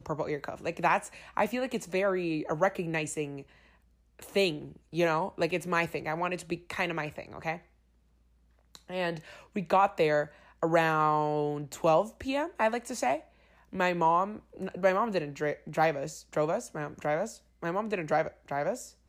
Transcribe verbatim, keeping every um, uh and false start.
purple ear cuff. Like that's, I feel like it's very a recognizing thing, you know, like it's my thing. I want it to be kind of my thing. Okay. And we got there around twelve p.m. I like to say. My mom, my mom didn't dri- drive us, drove us. My mom drive us. My mom didn't drive drive us.